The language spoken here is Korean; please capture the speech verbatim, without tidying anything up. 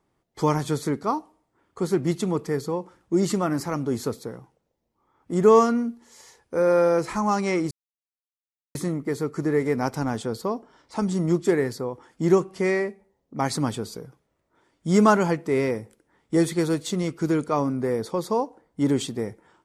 부활하셨을까? 그것을 믿지 못해서 의심하는 사람도 있었어요. 이런 어, 상황에 예수님께서 그들에게 나타나셔서 삼십육 절에서 이렇게 말씀하셨어요. 이 말을 할 때에 예수께서 친히 그들 가운데 서서 이르시되